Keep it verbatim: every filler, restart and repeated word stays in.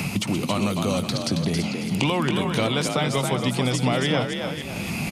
which we honor God today. Glory to God. Let's thank God for Deaconess Maria.